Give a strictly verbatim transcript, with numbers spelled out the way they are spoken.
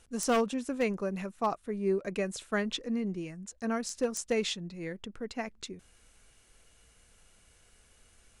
The soldiers of England have fought for you against French and Indians and are still stationed here to protect you.